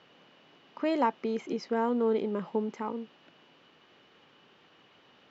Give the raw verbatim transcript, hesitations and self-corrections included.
Kueh Lapis IS Well known in My Hometown